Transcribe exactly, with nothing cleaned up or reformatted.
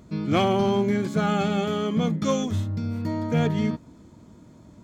Long as I'm a ghost that you